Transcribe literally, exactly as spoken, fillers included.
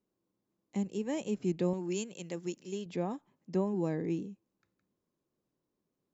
And even if you don't win in the weekly draw, don't worry.